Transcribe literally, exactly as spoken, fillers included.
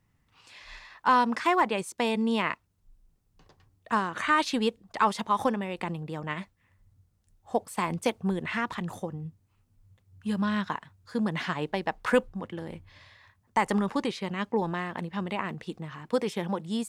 ไข้หวัดใหญ่สเปนเนี่ยค่าชีวิตเอาเฉพาะคนอเมริกันอย่างเดียวนะ หกแสนเจ็ดหมื่นห้าพัน คนเยอะมากอ่ะคือเหมือนหายไปแบบพรึบหมดเลยแต่จำนวนผู้ติดเชื้อน่ากลัวมากอันนี้พาไม่ได้อ่านผิดนะคะผู้ติดเชื้อทั้งหมด